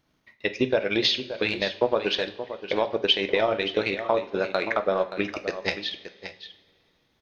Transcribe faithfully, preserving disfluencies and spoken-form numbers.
et liberalism põhineb vabadusel ja vabaduse ideaali ei tohi kaotada ka igapäevapoliitikat tehes.